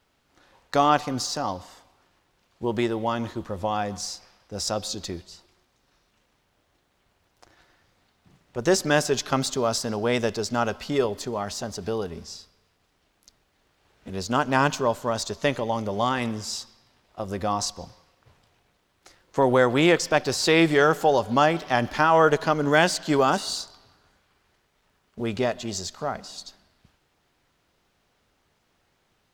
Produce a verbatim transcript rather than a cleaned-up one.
God himself will be the one who provides the substitute. But this message comes to us in a way that does not appeal to our sensibilities. It is not natural for us to think along the lines of the gospel. For where we expect a Savior full of might and power to come and rescue us, we get Jesus Christ.